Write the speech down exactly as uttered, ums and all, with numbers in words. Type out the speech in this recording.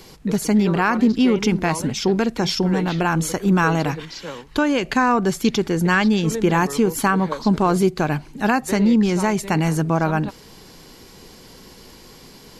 da sa njim radim i učim pesme Schuberta, Schumana, Brahmsa i Mahlera. To je kao da stičete znanje i inspiraciju od samog kompozitora. Rad sa njim je zaista nezaboravan.